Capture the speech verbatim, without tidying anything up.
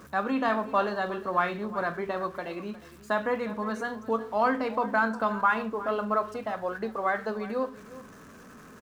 Every type of college I will provide you for every type of category. Separate information for all type of branch combined. Total number of seat I have already provided the video.